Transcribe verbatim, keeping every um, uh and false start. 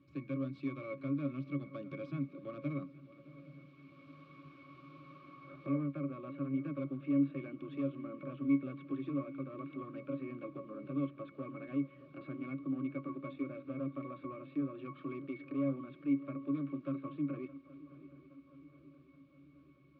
Intervenció de l'alcalde, el nostre company Pere Sant. Bona tarda. Hola, bona tarda. La serenitat, la confiança i l'entusiasme han resumit l'exposició de l'alcalde de Barcelona i president del COP noranta-dos, Pasqual Maragall, ha assenyalat com a única preocupació hores d'ara per la celebració dels Jocs Olímpics crear un esperit per poder enfrontar-se als imprevistos.